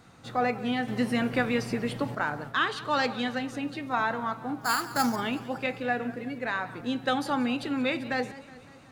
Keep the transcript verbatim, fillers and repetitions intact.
As coleguinhas dizendo que havia sido estuprada. As coleguinhas a incentivaram a contar para a mãe porque aquilo era um crime grave. Então, somente no mês de dezembro